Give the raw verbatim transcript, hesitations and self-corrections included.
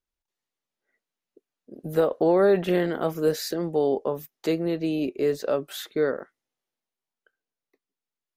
The origin of the symbol of dignity is obscure.